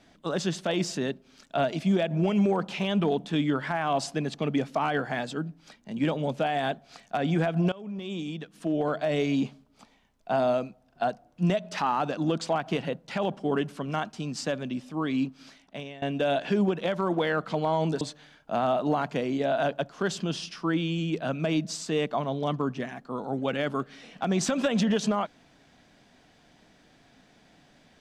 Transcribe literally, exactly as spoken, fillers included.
let's just face it, uh, if you add one more candle to your house, then it's going to be a fire hazard, and you don't want that. Uh, you have no need for a, um, a necktie that looks like it had teleported from nineteen seventy-three, and uh, who would ever wear cologne that's uh, like a, a, a Christmas tree uh, made sick on a lumberjack or, or whatever? I mean, some things you're just not...